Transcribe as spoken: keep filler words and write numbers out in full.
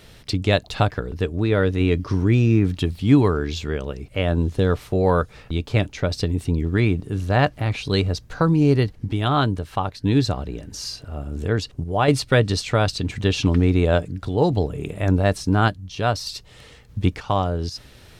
to get Tucker, that we are the aggrieved viewers, really, and therefore you can't trust anything you read, that actually has permeated beyond the Fox News audience. Uh, there's widespread distrust in traditional media globally, and that's not just because